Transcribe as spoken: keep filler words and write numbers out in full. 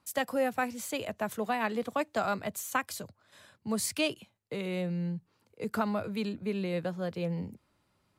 der kunne jeg faktisk se, at der florerer lidt rygter om, at Saxo måske øh, kommer, vil, vil, hvad hedder det,